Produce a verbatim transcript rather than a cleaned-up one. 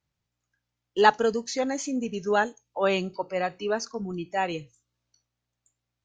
La producción es individual o en cooperativas comunitarias.